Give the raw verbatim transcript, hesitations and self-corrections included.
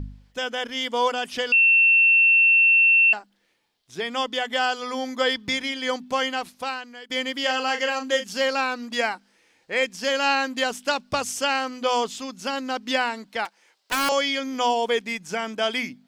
d'arrivo, ora c'è la Zenobia Gallo lungo i birilli un po' in affanno e viene via la grande Zelandia e Zelandia sta passando su Zanna Bianca, poi il nove di Zandalì.